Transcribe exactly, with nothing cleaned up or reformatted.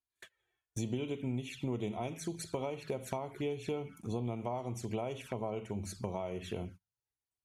Sie bildeten nicht nur den Einzugsbereich der Pfarrkirche, sondern waren zugleich Verwaltungsbereiche.